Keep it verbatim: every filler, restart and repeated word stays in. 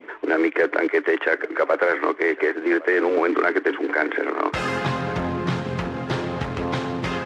una mica tant que t'eixaca cap atràs, no? Que, que és dir-te en un moment donat que tens un càncer, no?